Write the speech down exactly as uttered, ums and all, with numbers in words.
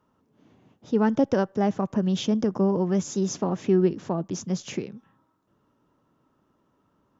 he wanted to apply for permission to go overseas for a few week for a business trip